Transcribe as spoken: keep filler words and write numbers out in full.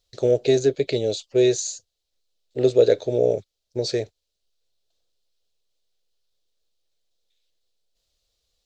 como que desde pequeños pues los vaya como, no sé.